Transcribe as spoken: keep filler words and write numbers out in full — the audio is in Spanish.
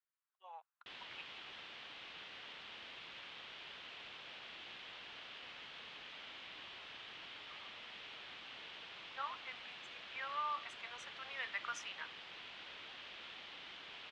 No, en principio es que no sé tu nivel de cocina.